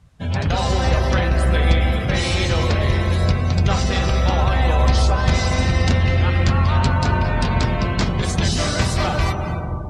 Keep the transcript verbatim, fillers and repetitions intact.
And all your friends, they fade away. Nothing more your sight. This licorice stuff